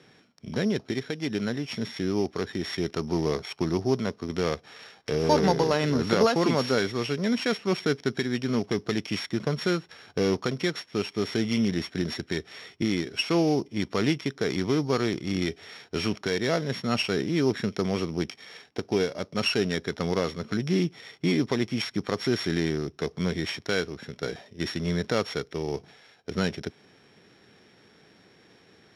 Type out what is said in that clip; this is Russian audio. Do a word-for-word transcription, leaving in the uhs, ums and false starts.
Да нет, переходили на личности, его профессия это было сколь угодно, когда... Э, форма была иной, да, согласись. Форма, да, изложение. Но сейчас просто это переведено в политический концепт, э, в контекст, что соединились, в принципе, и шоу, и политика, и выборы, и жуткая реальность наша, и, в общем-то, может быть, такое отношение к этому разных людей, и политический процесс, или, как многие считают, в общем-то, если не имитация, то, знаете, так...